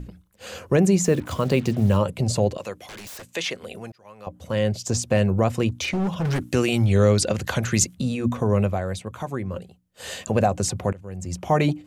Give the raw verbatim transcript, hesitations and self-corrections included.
Renzi said Conte did not consult other parties sufficiently when drawing up plans to spend roughly two hundred billion euros of the country's E U coronavirus recovery money. And without the support of Renzi's party,